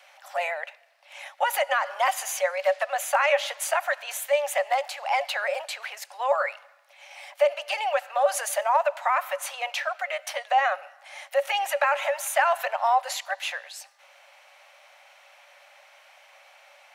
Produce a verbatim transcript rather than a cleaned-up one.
declared, "Was it not necessary that the Messiah should suffer these things and then to enter into his glory?" Then beginning with Moses and all the prophets, he interpreted to them the things about himself in all the scriptures.